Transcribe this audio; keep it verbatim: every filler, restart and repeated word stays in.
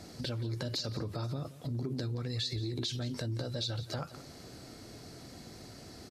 El revoltat s'apropava, un grup de guàrdies civils va intentar desertar.